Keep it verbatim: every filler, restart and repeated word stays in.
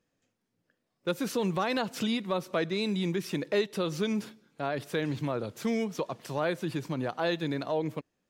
Das ist so ein Weihnachtslied, was bei denen, die ein bisschen älter sind, ja, ich zähle mich mal dazu, so ab dreißig ist man ja alt in den Augen von